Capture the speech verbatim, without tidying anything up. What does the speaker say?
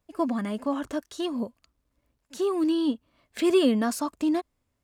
तपाईँको भनाइको अर्थ के हो? के उनी फेरि हिँड्न सक्तिनन्?